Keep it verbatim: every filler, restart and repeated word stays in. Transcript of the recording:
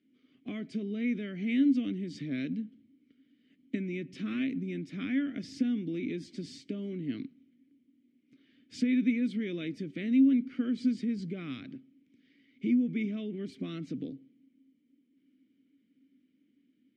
are to lay their hands on his head, and the entire, the entire assembly is to stone him. Say to the Israelites, if anyone curses his God, he will be held responsible.